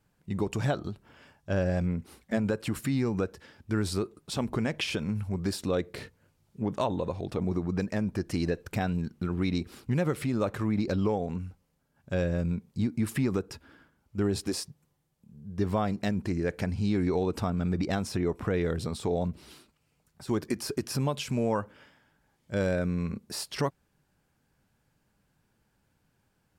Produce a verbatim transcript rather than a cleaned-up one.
you go to hell. Um, and that you feel that there is a, some connection with this, like with Allah the whole time, with, with an entity that can really, you never feel like really alone. Um, you, you feel that there is this divine entity that can hear you all the time and maybe answer your prayers and so on. So it, it's it's a much more um, structured.